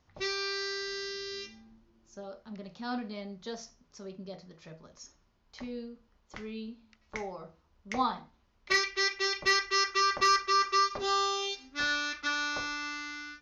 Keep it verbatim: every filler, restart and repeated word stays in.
So I'm going to count it in just so we can get to the triplets. Two, three, four, one.